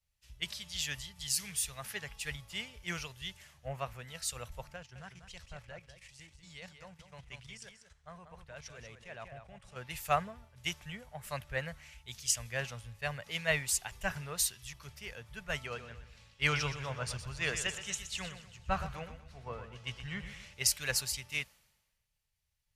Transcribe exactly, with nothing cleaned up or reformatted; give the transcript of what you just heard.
Et qui dit jeudi, dit zoom sur un fait d'actualité. Et aujourd'hui, on va revenir sur le reportage de Marie-Pierre Pavlak, diffusé hier dans Vivante Église. Un reportage où elle a été à la rencontre des femmes détenues en fin de peine et qui s'engagent dans une ferme Emmaüs à Tarnos, du côté de Bayonne. Et aujourd'hui, on va se poser cette question du pardon pour les détenus. Est-ce que la société